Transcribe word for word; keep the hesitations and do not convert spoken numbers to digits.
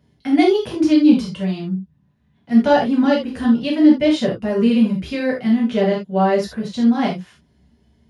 And then he continued to dream, and thought he might become even a bishop by leading a pure, energetic, wise Christian life.